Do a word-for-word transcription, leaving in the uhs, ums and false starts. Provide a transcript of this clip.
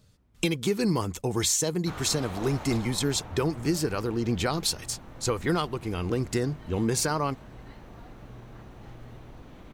In a given month, over seventy percent of LinkedIn users don't visit other leading job sites. So if you're not looking on LinkedIn, you'll miss out on